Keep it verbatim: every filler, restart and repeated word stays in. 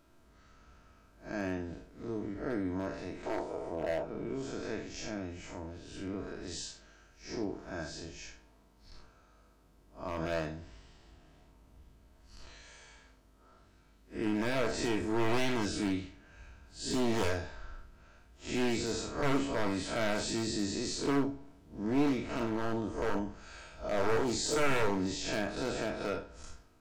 And we'll be very romantic. But we also take a challenge from it as we look at this short passage. Amen. The narrative will end as we see that Jesus approached by these Pharisees. Is it still really coming on from uh, what we saw in this chapter, chapter